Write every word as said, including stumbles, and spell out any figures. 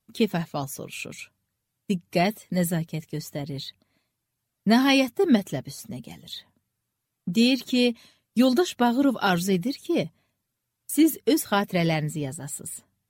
keyf-əhval soruşur. Diqqət, nəzakət göstərir. Nəhayətdə mətləb üstünə gəlir. Deyir ki, yoldaş Bağırov arzu edir ki, siz öz xatirələrinizi yazasınız.